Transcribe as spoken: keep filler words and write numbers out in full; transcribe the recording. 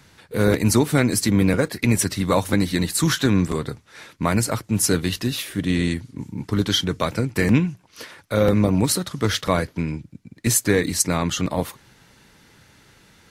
Insofern ist die Minarett-Initiative, auch wenn ich ihr nicht zustimmen würde, meines Erachtens sehr wichtig für die politische Debatte, denn äh, man muss darüber streiten, ist der Islam schon auf